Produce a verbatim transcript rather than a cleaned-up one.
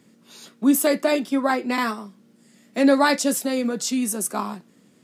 We say thank you right now. In the righteous name of Jesus, God.